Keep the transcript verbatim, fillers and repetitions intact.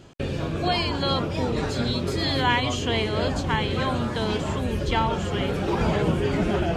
为了普及自来水而采用的塑胶水壶。